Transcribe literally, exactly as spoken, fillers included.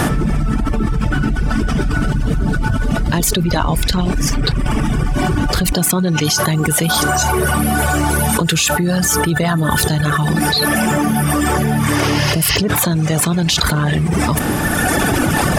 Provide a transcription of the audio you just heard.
Als du wieder auftauchst, trifft das Sonnenlicht dein Gesicht und du spürst die Wärme auf deiner Haut. Das Glitzern der Sonnenstrahlen auf